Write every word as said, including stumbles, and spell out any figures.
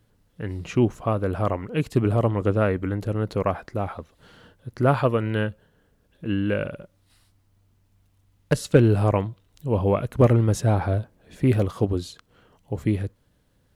نشوف هذا الهرم. اكتب الهرم الغذائي بالإنترنت وراح تلاحظ تلاحظ أن أسفل الهرم وهو أكبر المساحة فيها الخبز وفيها